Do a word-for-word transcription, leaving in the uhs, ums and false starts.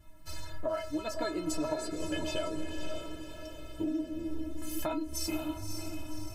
Alright, well let's go into the hospital then, shall we? Ooh, fancy.